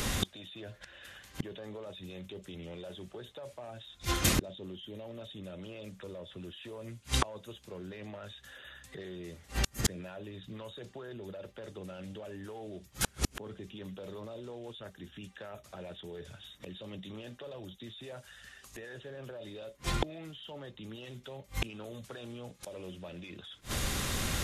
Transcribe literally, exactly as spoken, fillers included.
justicia, yo tengo la siguiente opinión. La supuesta paz, la solución a un hacinamiento, la solución a otros problemas eh, penales, no se puede lograr perdonando al lobo, porque quien perdona al lobo sacrifica a las ovejas. El sometimiento a la justicia debe ser en realidad un sometimiento y no un premio para los bandidos.